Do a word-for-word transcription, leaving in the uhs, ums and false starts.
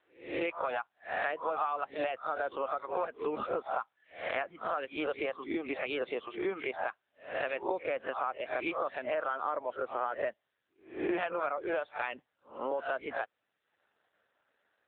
tekoja. Et voi vaan olla silleen, että sanotaan, että sulla on aika koetunnossa. Ja sit sanotaan, että kiitos Jeesus ympissä, kiitos Jeesus ympissä. Ja voit kokea, että sä saat ehkä vitosen Herran armosta, sä saat sen yhden numeron ylöspäin. Mutta sitä